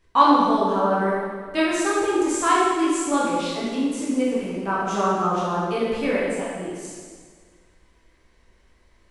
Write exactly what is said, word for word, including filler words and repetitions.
On the whole, however, there was something decidedly sluggish and insignificant about Jean Valjean, in appearance at least.